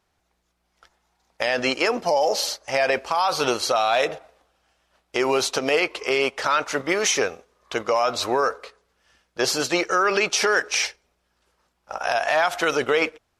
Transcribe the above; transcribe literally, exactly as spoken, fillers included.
And the impulse had a positive side. It was to make a contribution to God's work. This is the early church. Uh, after the great